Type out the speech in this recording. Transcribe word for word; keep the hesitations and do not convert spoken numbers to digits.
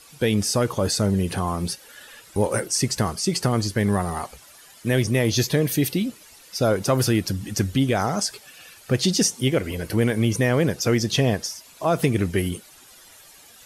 been so close so many times. Well, six times. Six times he's been runner-up. Now he's now he's just turned fifty, so it's obviously it's a it's a big ask, but you just you got to be in it to win it, and he's now in it, so he's a chance. I think it'll be